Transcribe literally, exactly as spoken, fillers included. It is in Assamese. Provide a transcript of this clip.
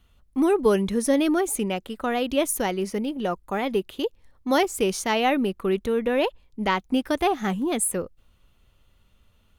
মোৰ বন্ধুজনে মই চিনাকি কৰাই দিয়া ছোৱালীজনীক লগ কৰা দেখি মই চেশ্বায়াৰ মেকুৰীটোৰ দৰে দাঁত নিকটাই হাঁহি আছোঁ।